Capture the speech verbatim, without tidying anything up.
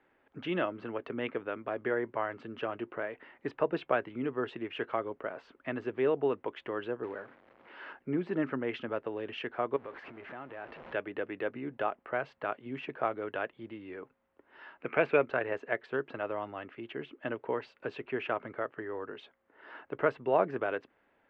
Genomes and What to Make of Them by Barry Barnes and John Dupre is published by the University of Chicago Press and is available at bookstores everywhere. News and information about the latest Chicago books can be found at w w w dot press dot u chicago dot e d u. The Press website has excerpts and other online features, and of course, a secure shopping cart for your orders. The Press blogs about its